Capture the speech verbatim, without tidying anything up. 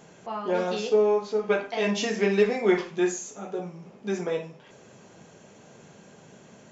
yeah, so so but and she's been living with this other this man